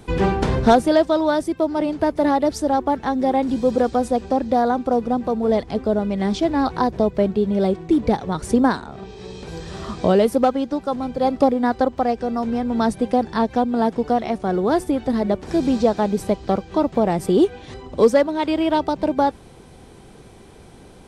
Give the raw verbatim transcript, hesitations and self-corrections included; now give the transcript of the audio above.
Hasil evaluasi pemerintah terhadap serapan anggaran di beberapa sektor dalam Program Pemulihan Ekonomi Nasional atau P E N dinilai tidak maksimal. Oleh sebab itu, Kementerian Koordinator Perekonomian memastikan akan melakukan evaluasi terhadap kebijakan di sektor korporasi usai menghadiri rapat terbatas